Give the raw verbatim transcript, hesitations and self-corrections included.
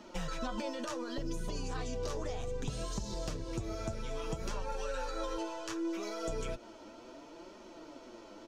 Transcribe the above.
Now bend it over, let me see how you throw that, bitch. You ever fuck with her?